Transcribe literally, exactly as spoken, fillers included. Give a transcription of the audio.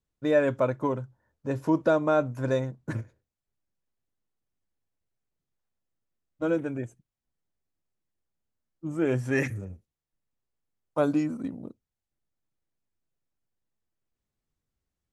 Día de parkour. De puta madre. No lo entendiste. Sí, sí. Malísimo.